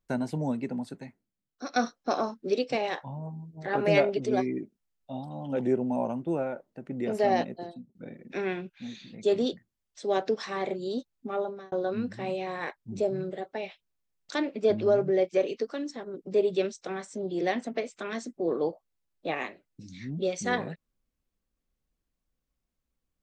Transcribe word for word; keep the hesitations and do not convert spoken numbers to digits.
sana semua gitu maksudnya? Heeh heeh, jadi kayak Oh, berarti ramean nggak di gitulah. oh, nggak di rumah orang tua, tapi di asrama Enggak, itu sampai mhm. oke oke Jadi oke. suatu hari malam-malam Mhm, kayak jam mhm, berapa ya, kan jadwal mhm, belajar itu kan sam dari jam setengah sembilan sampai setengah sepuluh, ya kan. mhm, Biasa iya.